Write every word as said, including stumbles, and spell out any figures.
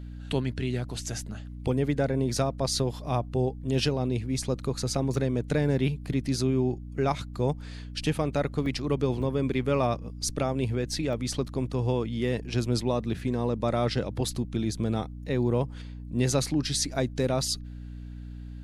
To mi príde ako scestné. Po nevydarených zápasoch a po neželaných výsledkoch sa samozrejme tréneri kritizujú ľahko. Štefan Tarkovič urobil v novembri veľa správnych vecí a výsledkom toho je, že sme zvládli finále baráže a postúpili sme na Euro. Nezaslúži si aj teraz